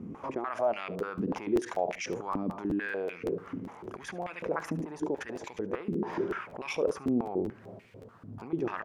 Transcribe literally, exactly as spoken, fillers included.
نعرف انا بالتلسكوب يشوفوها بال واسمه هذاك العكس التلسكوب، تلسكوب البعيد، والاخر اسمه المجهر